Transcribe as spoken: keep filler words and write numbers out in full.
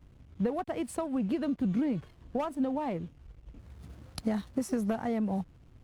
The water itself, we give them to drink once in a while. Yeah, this is the I M O.